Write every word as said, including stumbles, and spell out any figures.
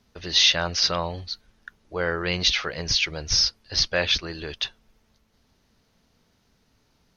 of his chansons were arranged for instruments, especially lute.